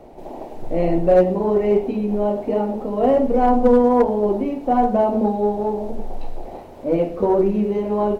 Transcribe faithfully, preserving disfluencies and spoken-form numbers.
E bel moretino al fianco è bravo di far d'amore, ecco rivero al